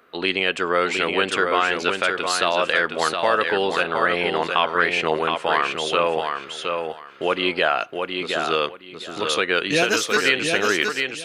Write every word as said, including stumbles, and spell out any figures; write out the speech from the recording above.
leading edge erosion of wind turbines, effect of solid airborne particles, and rain on operational wind farms. So, what do you got? What do you got? This is a looks like a. You said this is pretty interesting read.